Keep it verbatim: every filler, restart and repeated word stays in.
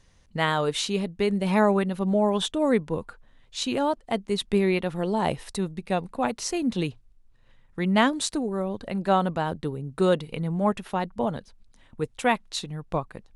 Now, if she had been the heroine of a moral storybook, she ought at this period of her life to have become quite saintly, renounced the world and gone about doing good in a mortified bonnet, with tracts in her pocket.